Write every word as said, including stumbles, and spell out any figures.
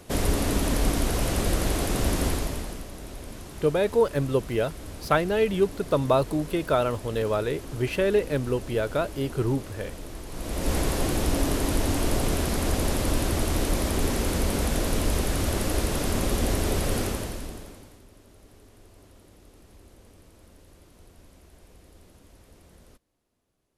Tobacco amblyopia cyanide युक्त तंबाकू के कारण होने वाले विषैले एंब्लोपिया का एक रूप है।